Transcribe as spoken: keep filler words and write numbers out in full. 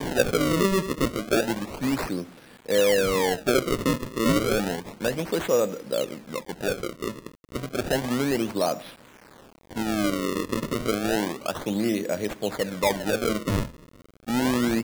Essa música propriedade difícil é, pelo produto por ano, mas não foi só da, da, da população, você percebe inúmeros lados. E eu assumir a responsabilidade de e